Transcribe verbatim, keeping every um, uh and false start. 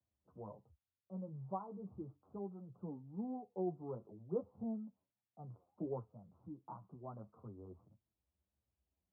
world and invited his children to rule over it with him and for him. See, Act one of creation.